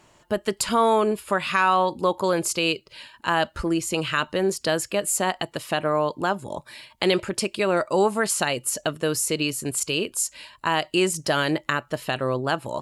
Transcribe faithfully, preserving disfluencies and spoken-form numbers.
But the tone for how local and state uh, policing happens does get set at the federal level. And in particular, oversights of those cities and states uh, is done at the federal level.